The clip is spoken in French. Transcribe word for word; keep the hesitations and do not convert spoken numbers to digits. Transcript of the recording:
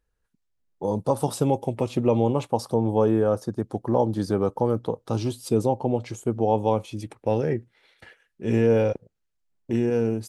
Bon, pas forcément compatible à mon âge parce qu'on me voyait à cette époque-là, on me disait, bah, quand même, toi, t'as juste seize ans, comment tu fais pour avoir un physique pareil? Et, euh, et euh,